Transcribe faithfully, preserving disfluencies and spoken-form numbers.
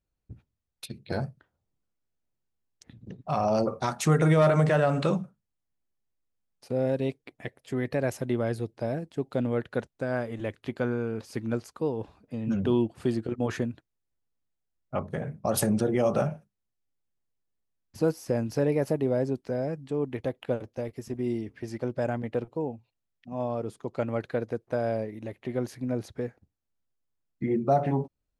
ठीक है। एक्चुएटर के बारे में क्या जानते हो? सर एक एक्चुएटर ऐसा डिवाइस होता है जो कन्वर्ट करता है इलेक्ट्रिकल सिग्नल्स को हम्म। Into physical motion. ओके। और सेंसर क्या होता है? सर सेंसर एक ऐसा डिवाइस होता है जो डिटेक्ट करता है किसी भी फिजिकल पैरामीटर को और उसको कन्वर्ट कर देता है इलेक्ट्रिकल सिग्नल्स पे। Feedback loop.